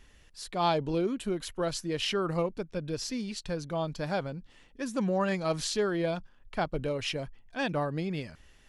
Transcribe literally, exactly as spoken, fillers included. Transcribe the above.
Sky blue, to express the assured hope that the deceased has gone to heaven, is the mourning of Syria, Cappadocia, and Armenia.